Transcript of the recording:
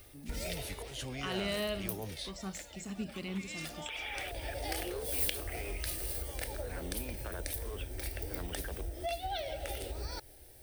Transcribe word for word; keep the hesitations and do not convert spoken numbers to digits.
¿Qué significó en su vida a leer Diego Gómez? Cosas quizás diferentes a las que... Yo pienso que para mí, para todos, la música